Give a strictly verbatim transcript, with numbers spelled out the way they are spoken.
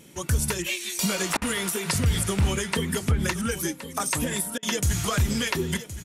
Because they know they dreams, they dreams, the more they wake up and they live it. I can't say everybody meant it.